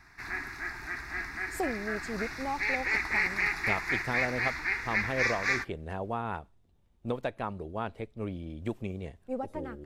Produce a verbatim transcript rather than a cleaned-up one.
สิ่งมีชีวิตนอกโลกอีกครั้งครับอีกครั้งแล้วนะครับทำให้เราได้เห็นนะว่านวัตกรรมหรือว่าเทคโนโลยียุคนี้เนี่ยวิวัฒนา